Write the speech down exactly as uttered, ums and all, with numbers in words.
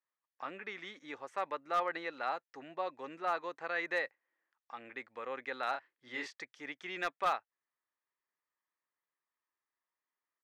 ಅಂಗ್ಡಿಲಿ ಈ ಹೊಸ ಬದ್ಲಾವಣೆಯೆಲ್ಲ ತುಂಬಾ ಗೊಂದಲ ಆಗೋ ಥರ ಇದೆ. ಅಂಗ್ಡಿಗ್ ಬರೋರ್ಗೆಲ್ಲ ಎಷ್ಟ್ ಕಿರಿಕಿರಿನಪ್ಪ.